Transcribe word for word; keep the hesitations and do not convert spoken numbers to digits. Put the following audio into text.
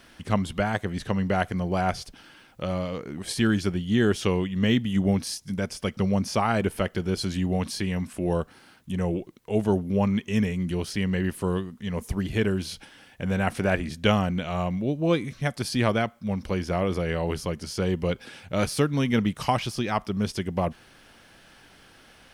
he comes back, if he's coming back in the last uh, series of the year. So you, maybe you won't. That's like the one side effect of this is you won't see him for, you know, over one inning. You'll see him maybe for, you know, three hitters. And then after that, he's done. Um, we'll, we'll have to see how that one plays out, as I always like to say. But uh, certainly going to be cautiously optimistic about